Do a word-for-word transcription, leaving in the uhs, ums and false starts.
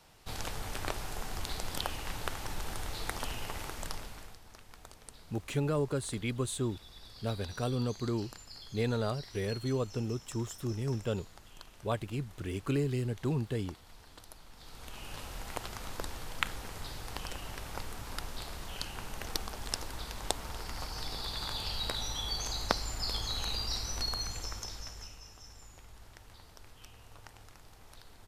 ముఖ్యంగా ఒక city bus నా వెనకాల ఉన్నప్పుడు నేనలా రియర్వ్యూ అద్దంలో చూస్తూనే ఉంటాను. వాటికి బ్రేకులే లేనట్టు ఉంటాయి.